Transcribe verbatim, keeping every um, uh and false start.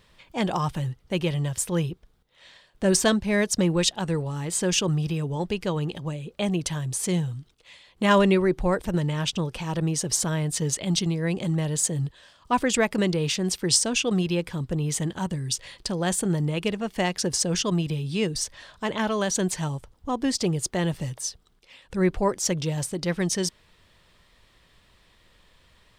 and often they get enough sleep. Though some parents may wish otherwise, social media won't be going away anytime soon. Now, a new report from the National Academies of Sciences, Engineering, and Medicine offers recommendations for social media companies and others to lessen the negative effects of social media use on adolescents' health while boosting its benefits. The report suggests that differences